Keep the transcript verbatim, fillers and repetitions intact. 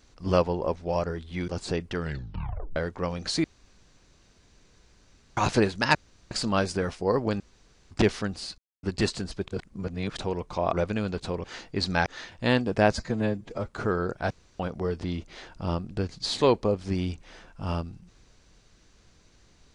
level of water use, let's say during their growing season. Profit is maximized, therefore, when difference, the distance between the total cost revenue and the total is max, and that's going to occur at the point where the um, the slope of the um,